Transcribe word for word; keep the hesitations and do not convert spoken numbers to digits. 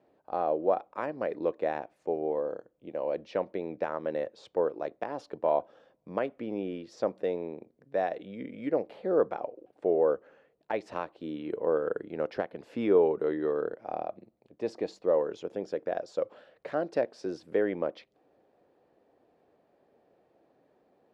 Uh, what I might look at for, you know, a jumping dominant sport like basketball might be something that you, you don't care about for ice hockey or, you know, track and field or your um, discus throwers or things like that. So context is very much